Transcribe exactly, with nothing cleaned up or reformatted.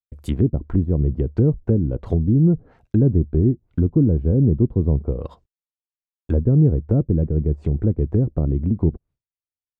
activés par plusieurs médiateurs tels la thrombine, l'A D P, le collagène et d'autres encore. La dernière étape est l'agrégation plaquettaire par les glycoprotéines.